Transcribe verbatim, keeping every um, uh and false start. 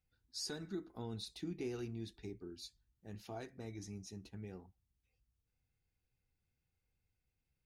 Sun Group owns two daily newspapers and five magazines in Tamil.